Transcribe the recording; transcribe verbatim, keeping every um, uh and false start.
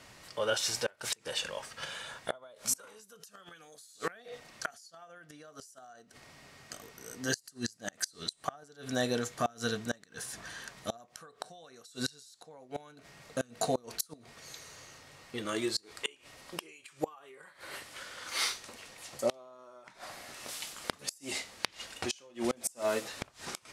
Oh, that's just that. I can take that shit off. Alright, so here's the terminals, right? I soldered the other side. This two is next. So it's positive, negative, positive, negative. Uh, per coil. So this is coil one and coil two. You know, using eight gauge wire. Uh, let's see. Let me show you inside.